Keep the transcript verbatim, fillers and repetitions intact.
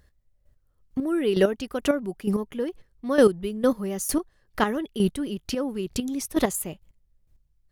মোৰ ৰে'লৰ টিকটৰ বুকিঙক লৈ মই উদ্বিগ্ন হৈ আছোঁ কাৰণ এইটো এতিয়াও ৱেইটিং লিষ্টত আছে।